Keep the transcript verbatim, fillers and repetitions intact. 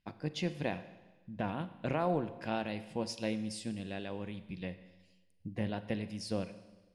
Facă ce vrea. Da, Raul, care ai fost la emisiunile alea oribile de la televizor,